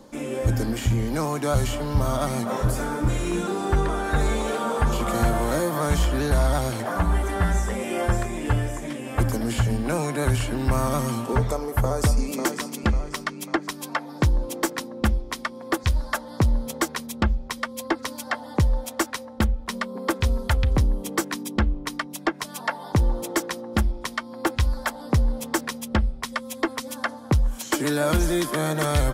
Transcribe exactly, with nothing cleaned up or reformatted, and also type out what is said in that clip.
But the machine know that she mine. She can have whatever she like. But the machine know that she mine. Oh, got me fancy. She loves it when I